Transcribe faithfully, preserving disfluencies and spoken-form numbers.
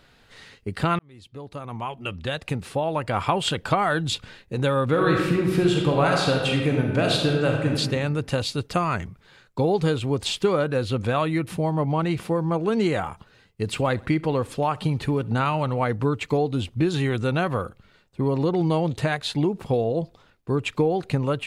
Economies built on a mountain of debt can fall like a house of cards, and there are very few physical assets you can invest in that can stand the test of time. Gold has withstood as a valued form of money for millennia. It's why people are flocking to it now and why Birch Gold is busier than ever. Through a little-known tax loophole, Birch Gold can let